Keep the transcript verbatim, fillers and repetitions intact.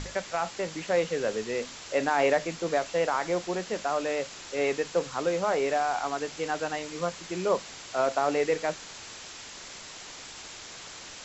একটা ট্রাস্টের বিষয় এসে যাবে যে এ, না এরা কিন্তু ব্যবসা এর আগেও করেছে, তাহলে এ, এদের তো ভালোই হয়, এরা আমাদের চেনা জানা ইউনিভার্সিটির লোক, আহ, তাহলে এদের কাছ